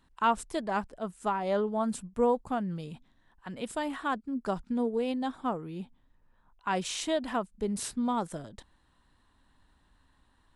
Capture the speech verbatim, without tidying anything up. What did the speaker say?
After that, a vial once broke on me, and if I hadn't gotten away in a hurry, I should have been smothered.